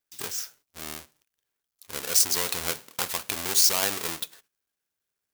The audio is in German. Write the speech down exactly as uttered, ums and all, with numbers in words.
ist. Mein Essen sollte halt einfach Genuss sein und